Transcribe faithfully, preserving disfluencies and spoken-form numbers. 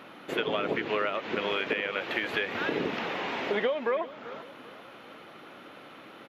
Said a lot of people are out in the middle of the day on a Tuesday. How's it going, bro?